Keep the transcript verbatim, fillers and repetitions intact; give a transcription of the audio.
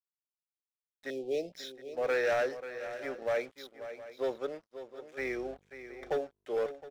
Duwynt, moreau, rhywfaint, ddwfn, rhyw, powdwr.